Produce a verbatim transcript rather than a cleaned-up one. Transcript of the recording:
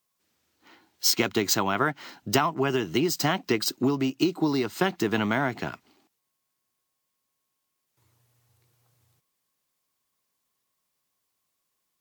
Skeptics, however, doubt whether these tactics will be equally effective in America.